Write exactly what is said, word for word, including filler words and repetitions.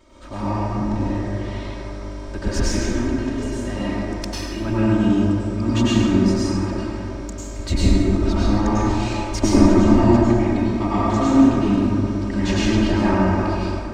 Because the security is there when we emotionally decide to apply to